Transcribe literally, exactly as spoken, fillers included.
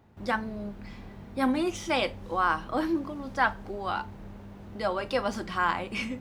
ยังยังไม่เสร็จว่ะเอ้ยมึงก็รู้จักกูอะเดี๋ยวไว้เก็บวันสุดท้าย